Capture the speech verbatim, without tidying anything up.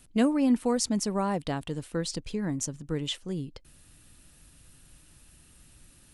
No reinforcements arrived after the first appearance of the British fleet.